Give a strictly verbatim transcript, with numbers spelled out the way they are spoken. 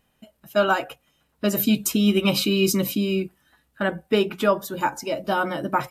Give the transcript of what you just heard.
I feel like there's a few teething issues and a few kind of big jobs we had to get done at the back